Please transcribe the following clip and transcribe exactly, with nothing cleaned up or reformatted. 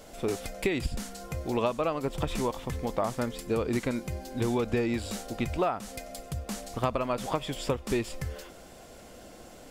في الكيس، والغابره ما كتبقاش واقفه في مطعم، فهمتي؟ دابا اذا كان اللي هو دايز وكيطلع الغابره ما توقفش توصل في بيسي.